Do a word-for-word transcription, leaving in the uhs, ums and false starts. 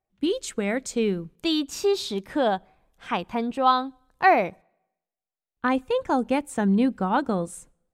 Beachwear two. 第七十课海滩装二。I think I'll get some new goggles.